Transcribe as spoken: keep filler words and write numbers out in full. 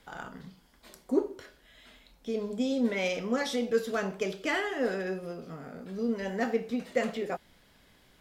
euh, coupe, qui me dit « mais moi j'ai besoin de quelqu'un, euh, vous n'avez plus de teinture ».